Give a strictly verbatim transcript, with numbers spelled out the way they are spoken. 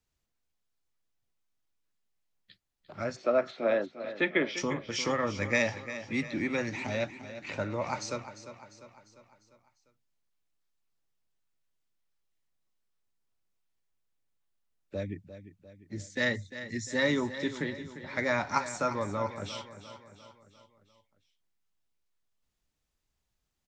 عايز أسألك سؤال، تفتكر الشر- الشهرة والنجاح بيدوا قيمة للحياة يخلوها أحسن؟ ده بي- إزاي؟ إزاي وبتفرق حاجة أحسن ولا أوحش؟